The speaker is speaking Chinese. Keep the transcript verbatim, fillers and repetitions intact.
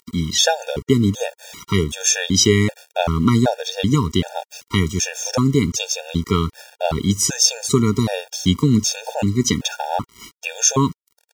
以上的便利店，还有就是一些呃卖药的这些药店哈，还有就是服装店进行了一个呃一次性塑料袋提供情况的一个检查。比如说